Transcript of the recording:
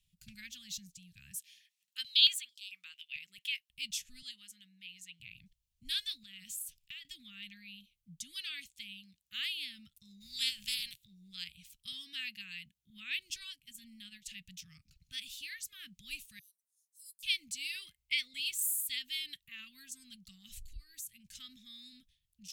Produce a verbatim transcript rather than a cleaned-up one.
Congratulations to you guys. Amazing game, by the way. Like, it, it truly was an amazing game. Nonetheless, at the winery, doing our thing, I am living life. Oh my God. Wine drunk is another type of drunk. But here's my boyfriend who can do at least seven hours on the golf course and come home